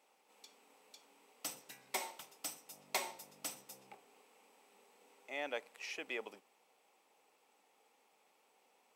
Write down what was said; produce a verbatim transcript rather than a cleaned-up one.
And I should be able to